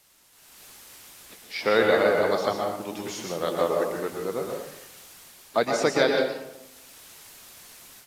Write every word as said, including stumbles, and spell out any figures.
Şöyle ama sen unutmuşsun herhalde aradaki bölümleri. Alisa geldi.